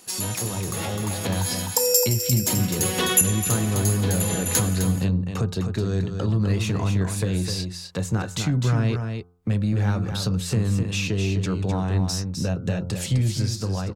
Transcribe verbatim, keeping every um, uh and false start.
Natural light is always best if you can get it. Maybe finding a window that comes in and puts a good illumination on your face that's not too bright. Maybe you have some thin shades or blinds that, that diffuses the light.